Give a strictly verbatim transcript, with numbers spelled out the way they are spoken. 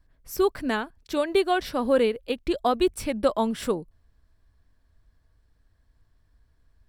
সুখনা চণ্ডীগড় শহরের একটি অবিচ্ছেদ্য অংশ।